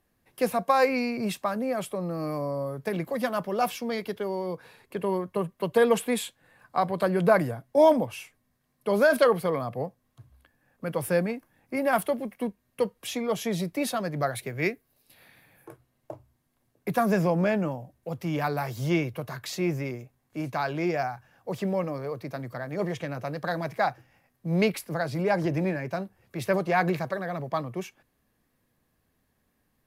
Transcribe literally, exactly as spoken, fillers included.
και θα πάει η Ισπανία στον uh, τελικό για να απολαύσουμε και, το, και το, το, το τέλος της από τα λιοντάρια. Όμως, το δεύτερο που θέλω να πω με το Θέμη είναι αυτό που το, το ψιλοσυζητήσαμε την Παρασκευή. Ήταν δεδομένο ότι η αλλαγή, το ταξίδι, η Ιταλία, όχι μόνο ότι ήταν η Ουκρανία, όποιος και να ήταν, πραγματικά mixed Βραζιλία-Αργεντινή να ήταν. Πιστεύω ότι οι Άγγλοι θα παίρναγαν από πάνω τους.